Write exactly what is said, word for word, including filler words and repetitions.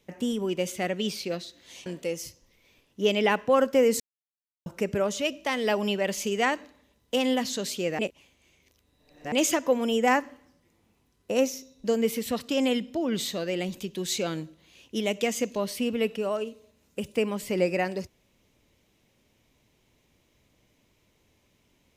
y de servicios y en el aporte de los que proyectan la universidad en la sociedad. En esa comunidad es donde se sostiene el pulso de la institución y la que hace posible que hoy estemos celebrando.